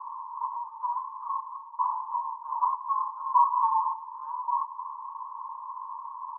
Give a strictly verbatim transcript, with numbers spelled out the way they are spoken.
Germany's food usually quite expensive, but this one, the for the price of it is very worth it.